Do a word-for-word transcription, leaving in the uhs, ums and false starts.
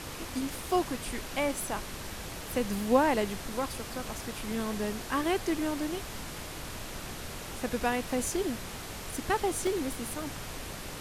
Il faut que tu aies ça. Cette voix, elle a du pouvoir sur toi parce que tu lui en donnes. Arrête de lui en donner. Ça peut paraître facile. C'est pas facile, mais c'est simple.